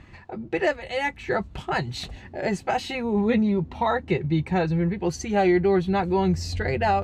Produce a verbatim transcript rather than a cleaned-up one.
a bit of an extra punch, especially when you park it, because when people see how your door's not going straight out,